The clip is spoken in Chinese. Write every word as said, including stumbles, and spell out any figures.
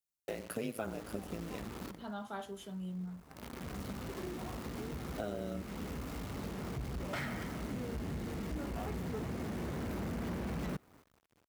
对，可以放在客厅里。它能发出声音吗？呃，